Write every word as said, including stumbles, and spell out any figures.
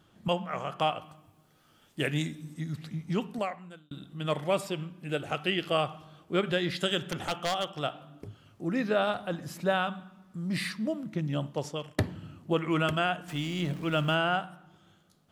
موقع حقائق، يعني يطلع من من الرسم إلى الحقيقة ويبدأ يشتغل في الحقائق، لا. ولذا الإسلام مش ممكن ينتصر، والعلماء فيه علماء